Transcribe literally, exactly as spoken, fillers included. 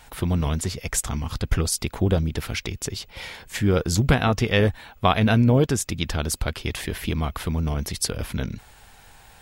fünfundneunzig extra machte, plus Decodermiete, versteht sich. Für Super R T L war ein erneutes digitales Paket für vier Mark fünfundneunzig zu öffnen.